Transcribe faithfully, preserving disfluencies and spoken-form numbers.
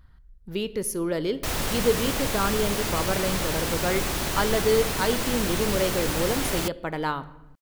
வீட்டு சூழலில், இது வீட்டு தானியங்கி பவர்லைன் தொடர்புகள் அல்லது ஐ பி நெறிமுறைகள் மூலம் செய்யப்படலாம்.